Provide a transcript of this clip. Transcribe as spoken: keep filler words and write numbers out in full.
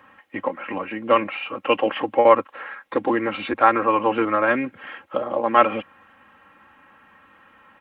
I com és lògic, doncs, tot el suport que puguin necessitar nosaltres els hi donarem. A la mare